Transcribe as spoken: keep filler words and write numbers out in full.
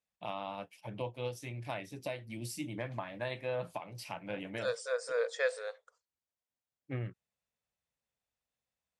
啊、很多歌星他也是在游戏里面买那个房产的，有没有？是是是，确实。嗯，